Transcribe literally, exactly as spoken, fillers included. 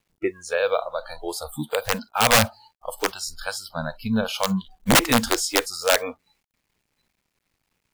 bin selber aber kein großer Fußballfan, aber aufgrund des Interesses meiner Kinder schon mit interessiert, sozusagen